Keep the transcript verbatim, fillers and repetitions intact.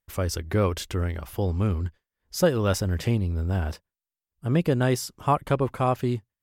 sacrifice a goat during a full moon, slightly less entertaining than that. I make a nice hot cup of coffee,